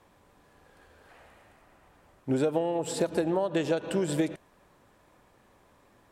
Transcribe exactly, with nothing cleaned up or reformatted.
Nous avons certainement déjà tous vécu